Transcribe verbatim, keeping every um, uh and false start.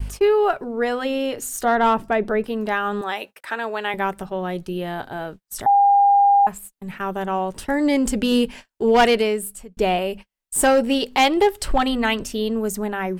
to really start off by breaking down like kind of when I got the whole idea of Star and how that all turned into be what it is today. So the end of twenty nineteen was when I